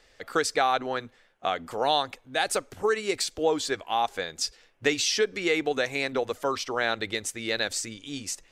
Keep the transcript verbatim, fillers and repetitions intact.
Chris Godwin, uh, Gronk, that's a pretty explosive offense. They should be able to handle the first round against the N F C East.